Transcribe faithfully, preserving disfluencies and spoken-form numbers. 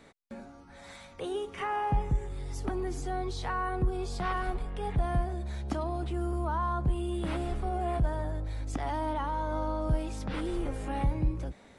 Because when the sunshine, we shine together. Told you I'll be here forever. Said I'll always be your friend.